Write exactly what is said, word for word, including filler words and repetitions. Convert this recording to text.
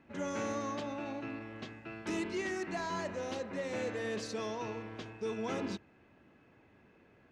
Did you die the day they sold the ones